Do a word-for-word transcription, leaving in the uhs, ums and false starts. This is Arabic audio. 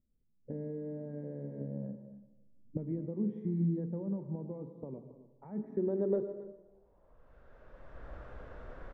آه، ما بيقدروش يتوانوا في موضوع الصلاة، عكس ما انا مثلا